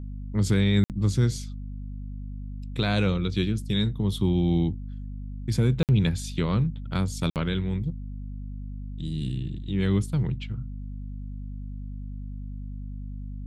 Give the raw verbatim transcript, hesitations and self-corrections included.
No sé, entonces, claro, los yoyos tienen como su esa determinación a salvar el mundo y, y me gusta mucho.